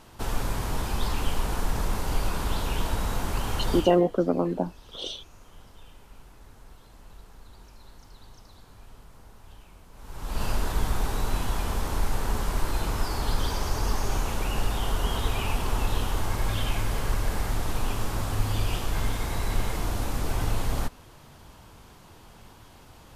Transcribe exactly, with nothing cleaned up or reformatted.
Diyeceğim yakın zamanda.